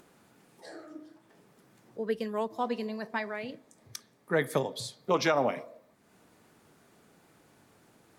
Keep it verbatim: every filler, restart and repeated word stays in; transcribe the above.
We'll begin roll call, beginning with my right. Greg Phillips. Bill Genoway.